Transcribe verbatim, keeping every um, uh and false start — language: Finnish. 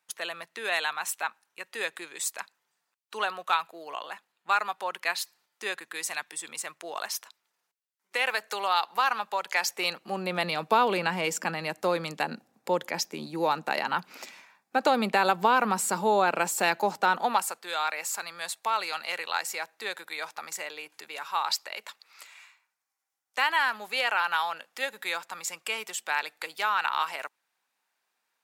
keskustelemme työelämästä ja työkyvystä. Tule mukaan kuulolle. Varma podcast työkykyisenä pysymisen puolesta. Tervetuloa Varma podcastiin. Mun nimeni on Pauliina Heiskanen ja toimin tämän podcastin juontajana. Mä toimin täällä Varmassa H R:ssä ja kohtaan omassa työarjessani myös paljon erilaisia työkykyjohtamiseen liittyviä haasteita. Tänään mun vieraana on työkykyjohtamisen kehityspäällikkö Jaana Aher.